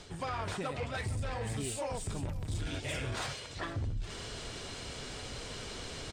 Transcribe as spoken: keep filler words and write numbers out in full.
Vibes, double X L's, the sauce. Come on.